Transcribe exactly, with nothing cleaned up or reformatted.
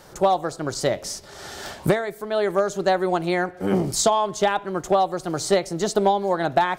twelve, verse number six. Very familiar verse with everyone here. Psalm chapter number twelve, verse number six. In just a moment, we're going to back